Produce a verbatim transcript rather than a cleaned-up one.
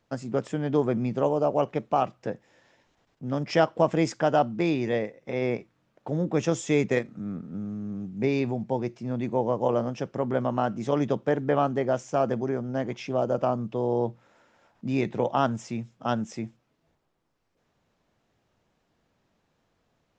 una situazione dove mi trovo da qualche parte, non c'è acqua fresca da bere e comunque c'ho sete, mm, bevo un pochettino di Coca-Cola, non c'è problema, ma di solito per bevande gassate pure io non è che ci vada tanto dietro, anzi, anzi.